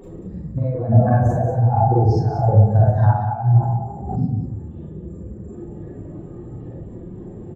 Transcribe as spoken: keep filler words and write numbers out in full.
ในวันมาศาสนาบูชาเป็นคาถา